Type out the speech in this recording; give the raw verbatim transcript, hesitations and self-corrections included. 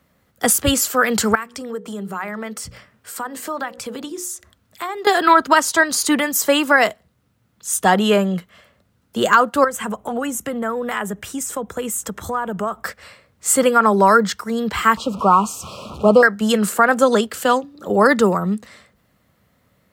a space for interacting with the environment, fun-filled activities, and a Northwestern student's favorite, studying. The outdoors have always been known as a peaceful place to pull out a book, sitting on a large green patch of grass, whether it be in front of the Lakeville or a dorm.